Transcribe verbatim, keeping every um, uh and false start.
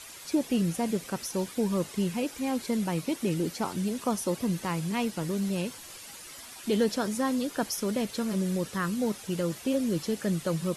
Chưa tìm ra được cặp số phù hợp thì hãy theo chân bài viết để lựa chọn những con số thần tài ngay và luôn nhé. Để lựa chọn ra những cặp số đẹp cho ngày mùng một tháng một thì đầu tiên người chơi cần tổng hợp